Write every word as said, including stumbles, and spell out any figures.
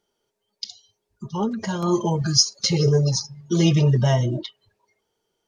Upon Carl August Tiedeman's leaving the band.